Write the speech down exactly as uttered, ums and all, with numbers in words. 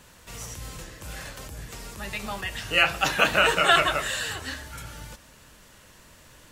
My big moment. Yeah.